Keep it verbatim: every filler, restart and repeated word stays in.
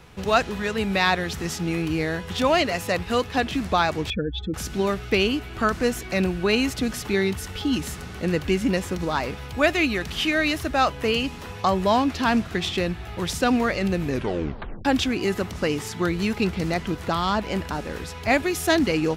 What really matters this new year? Join us at Hill Country Bible Church to explore faith, purpose, and ways to experience peace in the busyness of life. Whether you're curious about faith, a longtime Christian, or somewhere in the middle, Country is a place where you can connect with God and others. Every Sunday, you'll